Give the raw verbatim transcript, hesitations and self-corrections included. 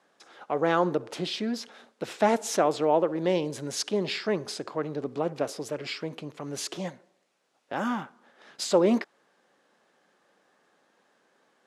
Around the tissues, the fat cells are all that remains, and the skin shrinks according to the blood vessels that are shrinking from the skin. Ah, so ink.